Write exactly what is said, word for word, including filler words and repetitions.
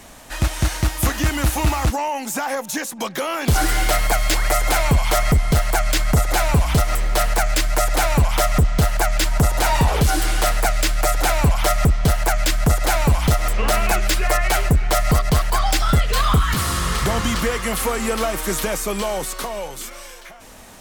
Forgive me for my wrongs, I have just begun. Don't be begging for your life, cause that's a lost cause.